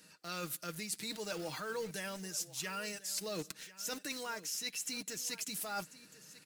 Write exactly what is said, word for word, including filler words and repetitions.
of, of these people that will hurtle down this giant slope, something like sixty to sixty-five